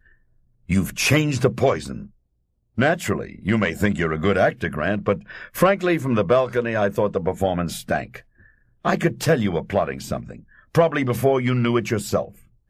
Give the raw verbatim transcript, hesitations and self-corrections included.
You've changed to poison. Naturally, you may think you're a good actor, Grant, but frankly, from the balcony, I thought the performance stank. I could tell you were plotting something, probably before you knew it yourself.